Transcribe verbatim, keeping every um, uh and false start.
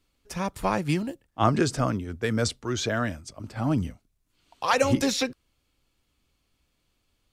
top five unit? I'm just telling you, they miss Bruce Arians. I'm telling you. I don't he, disagree.